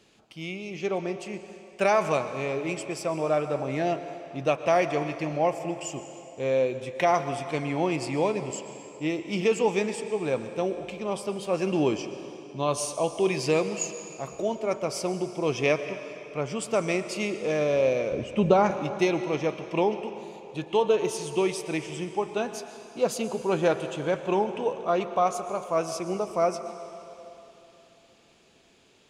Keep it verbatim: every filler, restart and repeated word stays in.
que geralmente trava, é, em especial no horário da manhã e da tarde, onde tem o maior fluxo é, de carros, de caminhões e ônibus, e, e resolvendo esse problema. Então, o que, que nós estamos fazendo hoje? Nós autorizamos a contratação do projeto para justamente é, estudar e ter o projeto pronto de todos esses dois trechos importantes, e assim que o projeto estiver pronto, aí passa para a fase, segunda fase,